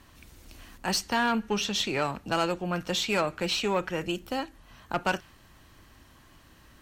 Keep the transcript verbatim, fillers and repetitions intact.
Estar en possessió de la documentació que així ho acredita a partir